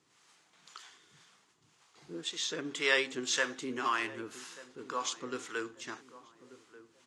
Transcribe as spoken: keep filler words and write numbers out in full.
Verses seventy-eight and seventy-nine of the Gospel of Luke, chapter